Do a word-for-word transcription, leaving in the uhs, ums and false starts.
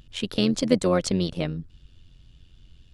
She came to the door to meet him.